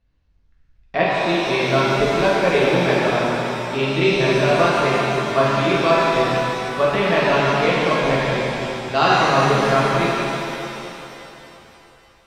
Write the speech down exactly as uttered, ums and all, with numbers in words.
H C ਏ ਦਾ ਪਿਛਲਾ ਘਰੇਲੂ ਮੈਦਾਨ ਕੇਂਦਰੀ ਹੈਦਰਾਬਾਦ ਦੇ ਬਸ਼ੀਰਬਾਗ ਸਥਿਤ ਫਤਿਹ ਮੈਦਾਨ ਖੇਡ ਕੰਪਲੈਕਸ ਵਿੱਚ ਲਾਲ ਬਹਾਦੁਰ ਸ਼ਾਸਤਰੀ